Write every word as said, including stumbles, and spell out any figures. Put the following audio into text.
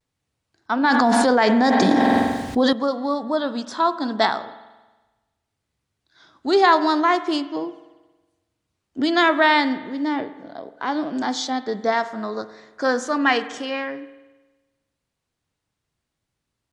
I'm not gonna feel like nothing. What, what, what, what are we talking about? We have one life, people. We not riding, we not, I don't, I'm not shot to die for no love. Cause somebody care.